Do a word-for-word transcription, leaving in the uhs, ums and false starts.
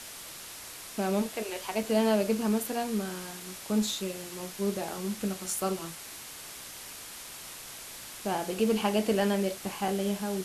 فممكن الحاجات اللي انا بجيبها مثلا ما ما تكونش موجودة، او ممكن افصلها. فبجيب الحاجات اللي انا مرتاحة ليها